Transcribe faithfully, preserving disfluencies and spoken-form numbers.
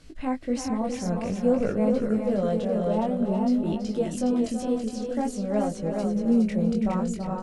Packer small trunk and Gilbert ran to the village on glad and winged feet to get someone to take his depressing relative to the noon train to Boston.